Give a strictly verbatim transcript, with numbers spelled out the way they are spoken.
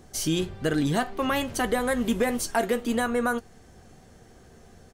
Si terlihat pemain cadangan di bench Argentina memang